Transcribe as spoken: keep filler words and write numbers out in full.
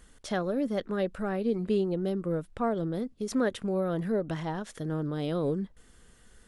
Tell her that my pride in being a member of Parliament is much more on her behalf than on my own.